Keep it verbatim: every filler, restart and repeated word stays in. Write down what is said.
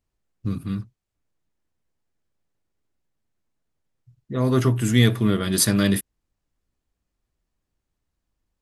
Hı hı. Ya o da çok düzgün yapılmıyor bence. Senin aynı